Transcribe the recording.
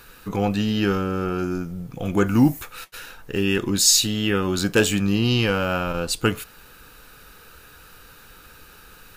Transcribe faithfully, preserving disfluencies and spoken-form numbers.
grandi euh, en Guadeloupe et aussi euh, aux États-Unis, à Springfield.